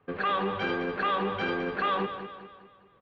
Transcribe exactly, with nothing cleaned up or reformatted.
Come, come, come.